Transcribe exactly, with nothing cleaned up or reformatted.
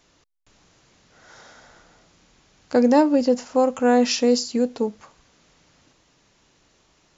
когда выйдет far cry шесть ютуб